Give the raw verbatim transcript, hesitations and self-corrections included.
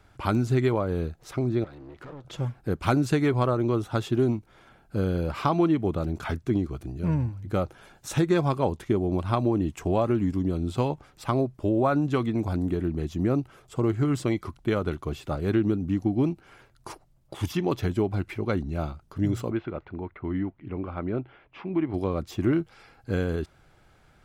반세계화의 상징 아닙니까? 그렇죠. 예, 반세계화라는 건 사실은 에, 하모니보다는 갈등이거든요. 음. 그러니까 세계화가 어떻게 보면 하모니, 조화를 이루면서 상호 보완적인 관계를 맺으면 서로 효율성이 극대화될 것이다. 예를 들면 미국은 그, 굳이 뭐 제조업할 필요가 있냐. 금융 서비스 같은 거, 교육 이런 거 하면 충분히 부가가치를 에,